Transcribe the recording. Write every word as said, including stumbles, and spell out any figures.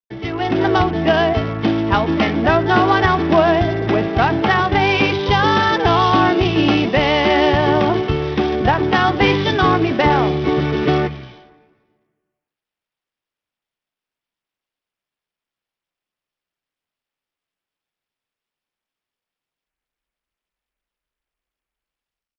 Doing the most good, helping those no one else would, with the Salvation Army Bell. The Salvation Army Bell.